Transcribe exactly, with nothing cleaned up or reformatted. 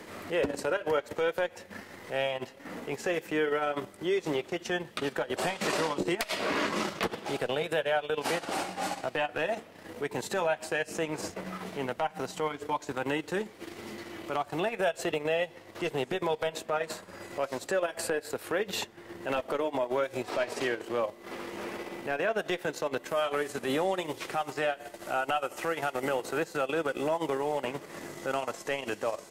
Yeah, so that works perfect. And you can see if you're um, using your kitchen, you've got your pantry drawers here. You can leave that out a little bit about there. We can still access things in the back of the storage box if I need to. But I can leave that sitting there, gives me a bit more bench space. I can still access the fridge, and I've got all my working space here as well. Now the other difference on the trailer is that the awning comes out another three hundred mil, so this is a little bit longer awning than on a standard